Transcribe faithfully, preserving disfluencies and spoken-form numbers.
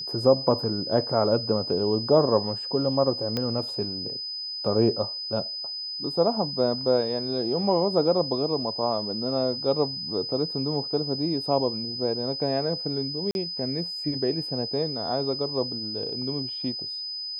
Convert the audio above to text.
تظبط الاكل على قد ما تقدر وتجرب، مش كل مره تعمله نفس الطريقه، لا. بصراحة ب... ب... يعني يوم ما بعوز أجرب بجرب مطاعم، إن أنا أجرب طريقة اندومي مختلفة دي صعبة بالنسبة لي. أنا كان يعني أنا في الاندومي كان نفسي بقالي سنتين عايز أجرب الاندومي بالشيتوس.